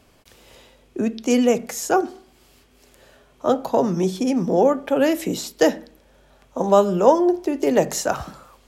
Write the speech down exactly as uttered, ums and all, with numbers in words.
Ut i leksa. Han kom ikke i mål til det første. Han var langt ut i leksa.